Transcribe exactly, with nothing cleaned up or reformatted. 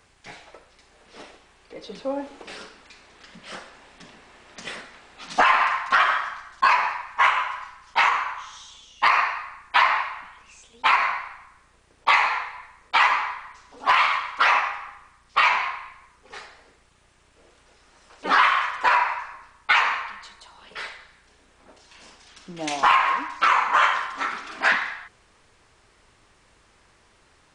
Get your toy. No.